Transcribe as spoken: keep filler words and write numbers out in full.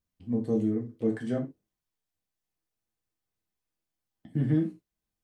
Not alıyorum. Bakacağım. Hı hı.